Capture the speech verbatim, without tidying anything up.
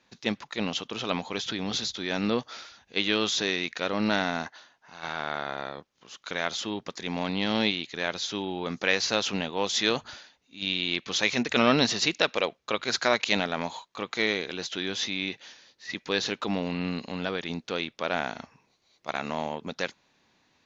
el tiempo que nosotros a lo mejor estuvimos estudiando, ellos se dedicaron a, a, pues, crear su patrimonio y crear su empresa, su negocio. Y pues hay gente que no lo necesita, pero creo que es cada quien. A lo mejor creo que el estudio sí, sí puede ser como un, un laberinto ahí para, para no meter